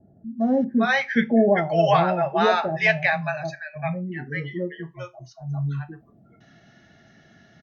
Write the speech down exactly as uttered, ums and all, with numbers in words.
ไม่ไม่คือกูอ่ะกูอ่ะแบบว่าเรียกแกร็บมาแล้วใช่ไหมแล้วแบบแกร็บไม่ยกเลิกกูสองสามพัน